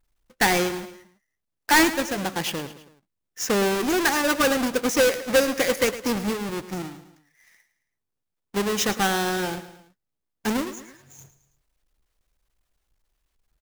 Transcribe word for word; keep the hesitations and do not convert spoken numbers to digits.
time kahit sa bakasyon. So, yun naalala ko lang dito kasi ganun ka-effective yung routine. Ganun siya ka, ano?